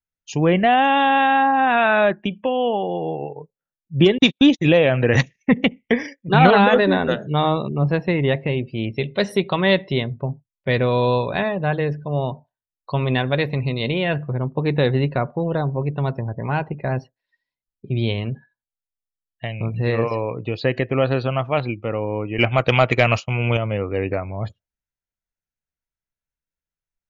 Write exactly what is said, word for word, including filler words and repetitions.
Suena tipo bien difícil, ¿eh, Andrés? No, No, no, dale, no, no, no, no sé si diría que difícil. Pues sí, come de tiempo, pero eh, dale, es como combinar varias ingenierías, coger un poquito de física pura, un poquito más de matemáticas y bien. en- Entonces, yo, yo sé que tú lo haces suena fácil, pero yo y las matemáticas no somos muy amigos, que digamos.